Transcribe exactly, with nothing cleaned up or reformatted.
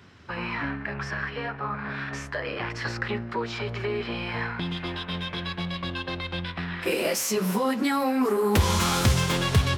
Ой, как за хлебом стоять у скрипучей двери. Я сегодня умру.